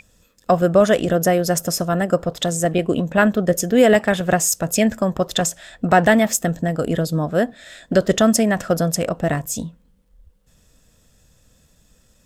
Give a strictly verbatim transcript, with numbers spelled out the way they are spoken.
O wyborze i rodzaju zastosowanego podczas zabiegu implantu decyduje lekarz wraz z pacjentką podczas badania wstępnego i rozmowy dotyczącej nadchodzącej operacji.